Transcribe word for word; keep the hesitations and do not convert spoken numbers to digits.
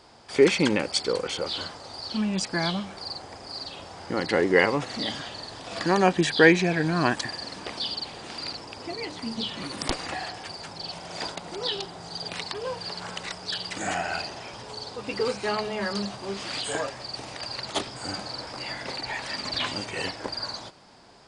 Fishing net still or something. Let me just grab him. You want to try to grab him? Yeah. I don't know if he sprays yet or not. Come here, sweetie. Come on. Come on. Well, if he goes down there, I'm going to close the door. Okay.